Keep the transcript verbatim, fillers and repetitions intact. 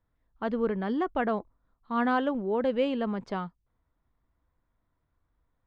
அது ஒரு நல்ல படம், ஆனாலும் ஓடவே இல்ல மச்சான்.